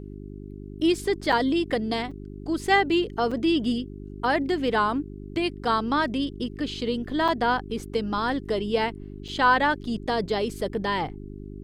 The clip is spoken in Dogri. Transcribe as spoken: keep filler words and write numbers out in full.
इस चाल्ली कन्नै कुसै बी अवधि गी अर्धविराम ते कामा दी इक श्रृंखला दा इस्तेमाल करियै शारा कीता जाई सकदा ऐ।